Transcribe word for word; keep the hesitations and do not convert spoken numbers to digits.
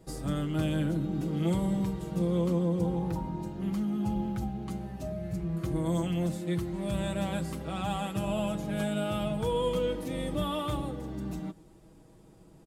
Bésame mucho, como si fuera esta noche la última.